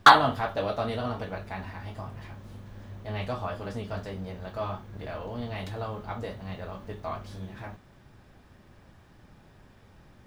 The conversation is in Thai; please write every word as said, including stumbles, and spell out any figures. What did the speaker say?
แน่นอนครับแต่ว่าตอนนี้เรากำลังปฏิบัติการหาให้ก่อนนะครับยังไงก็ขอให้คุณรัชนีกรใจเย็นแล้วก็เดี๋ยวยังไงถ้าเราอัปเดตยังไงเดี๋ยวเราติดต่อทีนะครับ